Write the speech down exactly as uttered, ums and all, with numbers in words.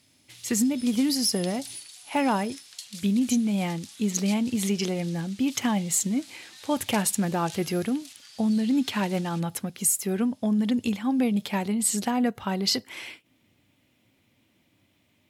Sizin de bildiğiniz üzere her ay beni dinleyen, izleyen izleyicilerimden bir tanesini podcast'ime davet ediyorum. Onların hikayelerini anlatmak istiyorum. Onların ilham veren hikayelerini sizlerle paylaşıp